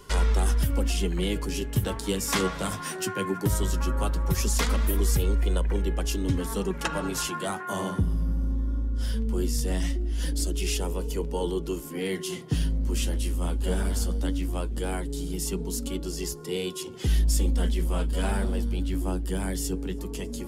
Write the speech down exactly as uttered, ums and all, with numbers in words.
Ah tá, pode gemer que hoje tudo aqui é seu, tá? Te pego gostoso de quatro, puxo seu cabelo, cê empina a bunda e bate no meu zoro que é pra me instigar, ó. Pois é, só de chava que eu bolo do verde. Puxa devagar, solta devagar, que esse eu busquei dos stage. Senta devagar, mas bem devagar, seu preto quer que